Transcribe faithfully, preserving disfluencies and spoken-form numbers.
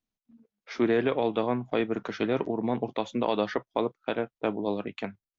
Шүрәле алдаган кайбер кешеләр урман уртасында адашып калып һәлак тә булалар икән.